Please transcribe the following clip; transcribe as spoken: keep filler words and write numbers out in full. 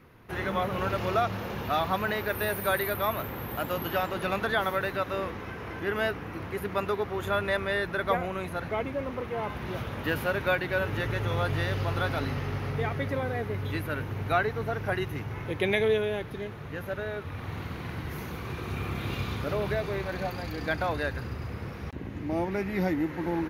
के बाद उन्होंने बोला हम नहीं करते इस गाड़ी का काम, तो जहाँ तो जलंधर जाना पड़ेगा। तो फिर मैं किसी बंदों को पूछ रहा नहीं, मैं इधर का हूँ नहीं सर। गाड़ी का नंबर क्या आपका? जी सर, गाड़ी का जे के चौदह जे पंद्रह चालीस। आप ही चला रहे थे? जी सर, गाड़ी तो सर खड़ी थी। कितने का हुआ एक्सीडेंट? जी सर सर हो गया कोई मेरे ख्याल में घंटा हो गया। मामला जी हाईवे पेट्रोल